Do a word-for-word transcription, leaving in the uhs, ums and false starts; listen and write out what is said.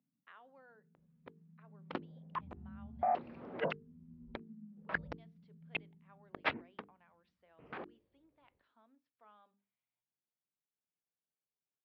our our meek and mildness, our willingness to put an hourly rate on ourselves, we think that comes from